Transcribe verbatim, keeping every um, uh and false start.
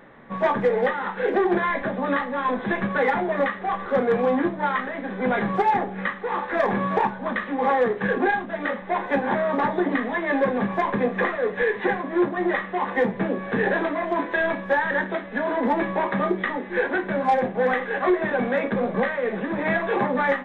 Fucking lie. You mad cause when I rhyme sick say I wanna fuck him, and when you rhyme niggas be like, boom, fuck him, fuck what you heard. Never ain't no fucking herb, I leave you laying in the fucking curb. Tell you when you fucking booth. And the rubber feels sad at the funeral, fuck them too. Listen homeboy, I'm here to make some grand, you hear? Alright.